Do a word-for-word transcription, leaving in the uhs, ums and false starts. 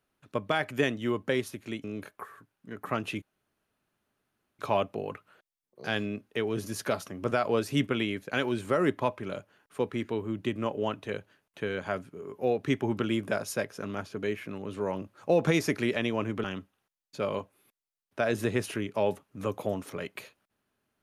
But back then, you were basically cr- crunchy cardboard, and it was disgusting. But that was, he believed, and it was very popular for people who did not want to to have, or people who believed that sex and masturbation was wrong, or basically anyone who believed. So that is the history of the cornflake.